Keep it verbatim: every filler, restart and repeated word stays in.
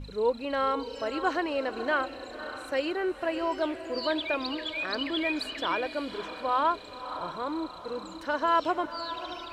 रोगिणां परिवहनेन विना सैरन् प्रयोगं कुर्वन्तं आम्बुलेन्स् चालकं दृष्ट्वा अहं क्रुद्धः अभवम्।